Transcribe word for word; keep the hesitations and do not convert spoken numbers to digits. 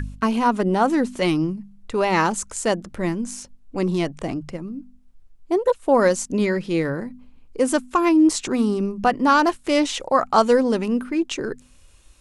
"I have another thing to ask," said the prince, when he had thanked him. "In the forest near here is a fine stream, but not a fish or other living creature.